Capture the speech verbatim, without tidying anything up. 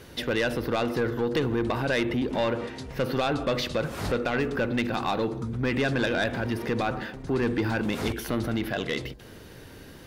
ऐश्वर्या ससुराल से रोते हुए बाहर आई थी और ससुराल पक्ष पर प्रताड़ित करने का आरोप मीडिया में लगाया था, जिसके बाद पूरे बिहार में एक सनसनी फैल गई थी।